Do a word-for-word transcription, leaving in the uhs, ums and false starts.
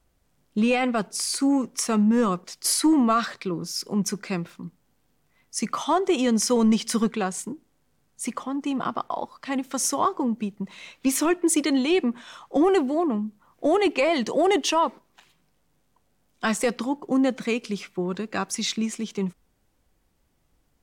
Leanne war zu zermürbt, zu machtlos, um zu kämpfen. Sie konnte ihren Sohn nicht zurücklassen. Sie konnte ihm aber auch keine Versorgung bieten. Wie sollten sie denn leben? Ohne Wohnung, ohne Geld, ohne Job. Als der Druck unerträglich wurde, gab sie schließlich den